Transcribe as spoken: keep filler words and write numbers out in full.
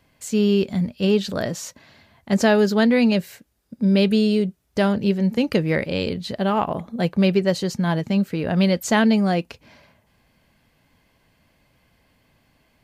and ageless. And so I was wondering if maybe you don't even think of your age at all. Like maybe that's just not a thing for you. I mean, it's sounding like